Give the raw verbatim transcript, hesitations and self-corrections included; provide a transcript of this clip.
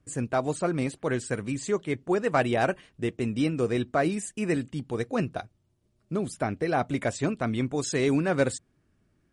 centavos al mes por el servicio, que puede variar dependiendo del país y del tipo de cuenta. No obstante, la aplicación también posee una versión